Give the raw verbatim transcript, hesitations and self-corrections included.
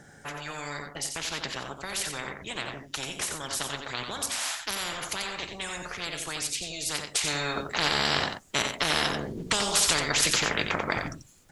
when you're, especially developers who are, you know, geeks and love solving problems, um, find new and creative ways to use it to uh, uh, bolster your security program.